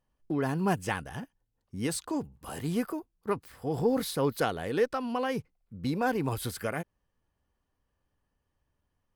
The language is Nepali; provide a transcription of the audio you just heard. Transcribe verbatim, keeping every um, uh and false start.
उडानमा जाँदा यसको भरिएको र फोहोर शौचालयले त मलाई बिमारी महसुस गरायो।